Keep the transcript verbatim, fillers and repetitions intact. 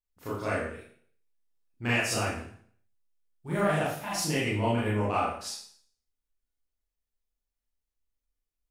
for clarity. Matt Simon. We are at a fascinating moment in robotics.